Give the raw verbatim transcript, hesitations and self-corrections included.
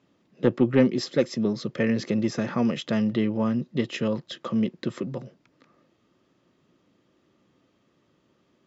the programme is flexible so parents can decide how much time they want their child to commit to football